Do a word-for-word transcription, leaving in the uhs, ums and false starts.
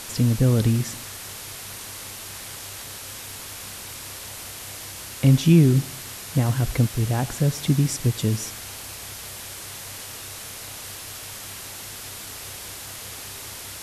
abilities. And you now have complete access to these switches.